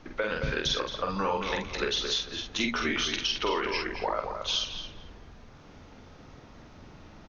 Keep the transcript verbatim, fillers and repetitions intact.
The benefits of unrolled linked lists is decreased storage requirements.